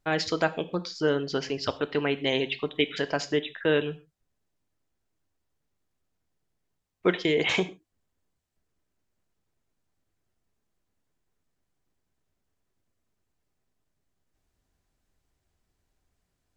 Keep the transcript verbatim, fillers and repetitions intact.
Ah, estudar com quantos anos, assim, só pra eu ter uma ideia de quanto tempo você tá se dedicando? Porque,